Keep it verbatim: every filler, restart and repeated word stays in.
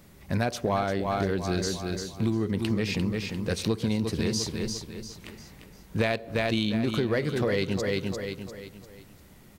And that's why, that's why there's this, this Blue Ribbon Commission, Commission that's looking, that's into, looking this, into this, that, that the Nuclear Regulatory Agency